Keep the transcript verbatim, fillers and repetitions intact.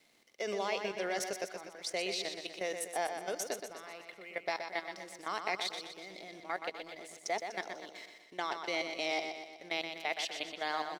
enlighten the rest of the conversation, because uh, most of my career background has not actually been in marketing, and it's definitely not been in the manufacturing realm.